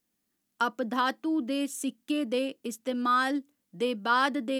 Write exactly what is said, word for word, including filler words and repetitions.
अपधातु दे सिक्के दे इस्तेमाल दे बाद दे